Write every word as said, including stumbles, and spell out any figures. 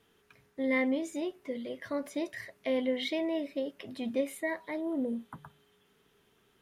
La musique de l'écran titre est le générique du dessin animé.